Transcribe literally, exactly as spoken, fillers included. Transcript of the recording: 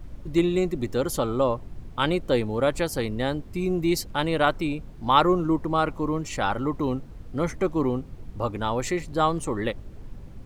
दिल्लींत भितर सरलो आनी तैमुराच्या सैन्यान तीन दीस आनी राती मारून लुटमार करून शार लुटून, नश्ट करून, भग्नावशेश जावन सोडले.